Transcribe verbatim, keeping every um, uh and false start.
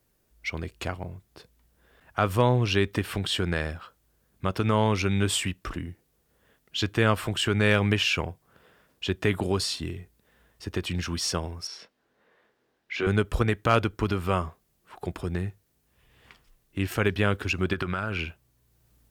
J'en ai quarante. Avant, j'ai été fonctionnaire. Maintenant, je ne le suis plus. J'étais un fonctionnaire méchant. J'étais grossier. C'était une jouissance. Je ne prenais pas de pot de vin, vous comprenez? Il fallait bien que je me dédommage.